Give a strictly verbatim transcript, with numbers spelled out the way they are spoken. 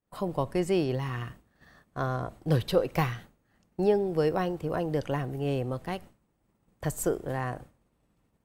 không có cái gì là uh, nổi trội cả. Nhưng với Oanh thì Oanh được làm nghề một cách thật sự là